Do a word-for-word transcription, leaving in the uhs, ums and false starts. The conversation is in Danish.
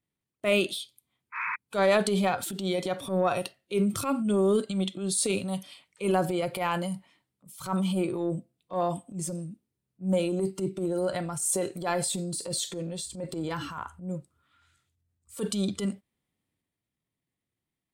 bag, gør jeg det her, fordi at jeg prøver at ændre noget i mit udseende, eller vil jeg gerne fremhæve og ligesom male det billede af mig selv, jeg synes er skønnest med det, jeg har nu. Fordi den